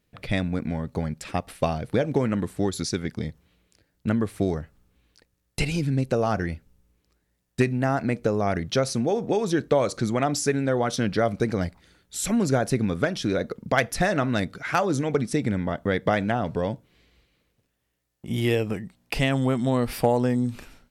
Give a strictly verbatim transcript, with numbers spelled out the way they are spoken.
Cam Whitmore going top five. We had him going number four specifically. Number four. Didn't even make the lottery. Did not make the lottery. Justin, what, what was your thoughts? Because when I'm sitting there watching the draft, I'm thinking like, someone's got to take him eventually. Like by ten, I'm like, how is nobody taking him by, right by now, bro? Yeah, the Cam Whitmore falling